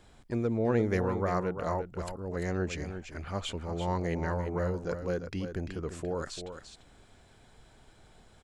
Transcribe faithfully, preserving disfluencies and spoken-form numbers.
In the morning they were routed out with early energy and hustled along a narrow road that led deep into the forest.